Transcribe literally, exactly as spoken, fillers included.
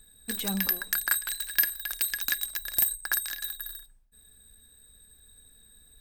The jungle.